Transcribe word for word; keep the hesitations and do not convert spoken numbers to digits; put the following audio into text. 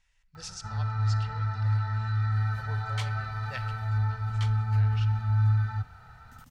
Missus Bobbin was carrying the day, and were going in necking for a fashion.